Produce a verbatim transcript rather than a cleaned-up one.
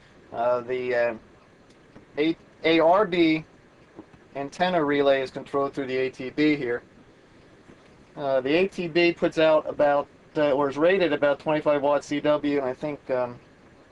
Uh, the uh, A R B antenna relay is controlled through the A T B here. Uh, the A T B puts out about, uh, or is rated about twenty-five watt C W, and I think um,